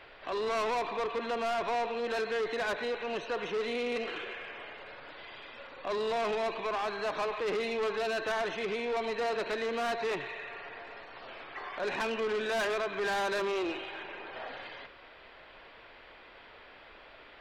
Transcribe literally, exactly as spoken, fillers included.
الله أكبر كلما أفاضوا إلى البيت العتيق مستبشرين. الله أكبر عدد خلقه وزنة عرشه ومداد كلماته. الحمد لله رب العالمين.